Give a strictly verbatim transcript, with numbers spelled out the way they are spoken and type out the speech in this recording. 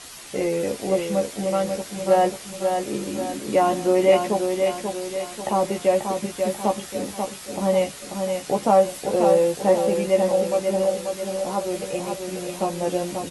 Ee, ulaşım açısından çok güzel, güzel yani böyle çok böyle çok tabiri caizse bir sap, sap, hani hani o tarz e, serserilerin olmadığını, daha böyle emekli insanların